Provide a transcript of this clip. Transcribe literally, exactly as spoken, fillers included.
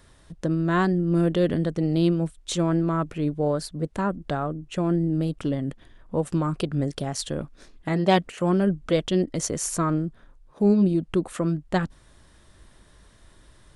The man murdered under the name of John Marbury was, without doubt, John Maitland of Market Milcaster, and that Ronald Breton is his son, whom you took from that